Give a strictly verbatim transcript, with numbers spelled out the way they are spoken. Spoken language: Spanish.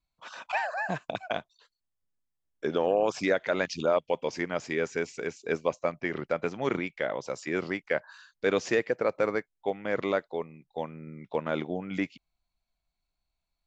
No, sí, acá la enchilada potosina sí es, es, es, es bastante irritante, es muy rica, o sea, sí es rica, pero sí hay que tratar de comerla con, con, con algún líquido